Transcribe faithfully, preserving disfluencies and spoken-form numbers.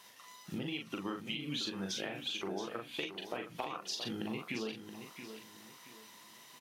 Many of the reviews in this app store are faked by bots to manipulate